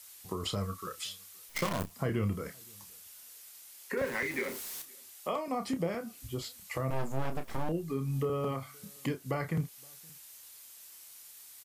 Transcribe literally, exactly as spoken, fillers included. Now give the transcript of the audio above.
for Saturn Drifts. Sean, how you doing today? Good. How you doing? Oh, not too bad. Just trying to avoid the cold and uh, get back in